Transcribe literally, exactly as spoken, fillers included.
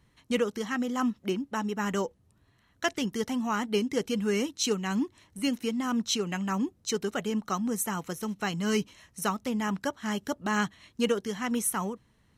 nhiệt độ từ hai mươi lăm đến ba mươi ba độ. Các tỉnh từ Thanh Hóa đến Thừa Thiên Huế, chiều nắng, riêng phía Nam chiều nắng nóng, chiều tối và đêm có mưa rào và dông vài nơi, gió Tây Nam cấp hai, cấp ba, nhiệt độ từ hai mươi sáu